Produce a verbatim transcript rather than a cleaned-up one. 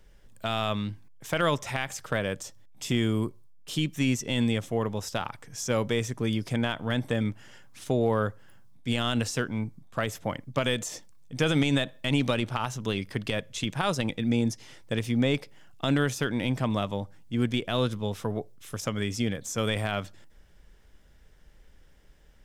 um, federal tax credits to keep these in the affordable stock. So basically you cannot rent them for beyond a certain price point. But it's it doesn't mean that anybody possibly could get cheap housing. It means that if you make under a certain income level, you would be eligible for for some of these units. So they have